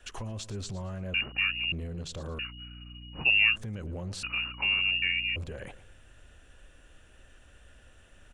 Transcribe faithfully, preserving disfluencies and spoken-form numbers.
cross this line at nearness to her. Him at once a day.